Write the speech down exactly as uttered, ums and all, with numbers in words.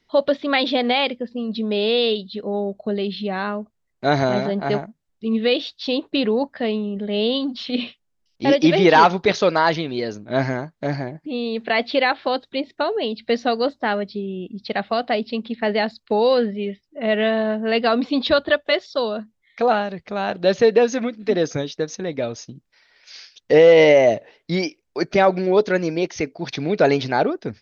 Roupa assim mais genérica, assim, de maid ou colegial. Mas Aham, antes eu aham. investia em peruca, em lente. E, Era e divertido. virava o personagem mesmo. Aham, aham. E pra tirar foto principalmente. O pessoal gostava de, de tirar foto, aí tinha que fazer as poses. Era legal, me senti outra pessoa. Claro, claro. Deve ser, deve ser muito interessante, deve ser legal, sim. É, e tem algum outro anime que você curte muito além de Naruto?